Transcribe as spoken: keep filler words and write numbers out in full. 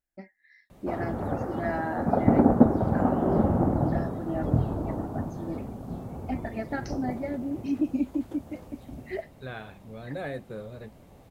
biar nanti pas udah beres aku udah punya punya tempat sendiri. Eh ternyata aku nggak jadi. Lah gimana itu?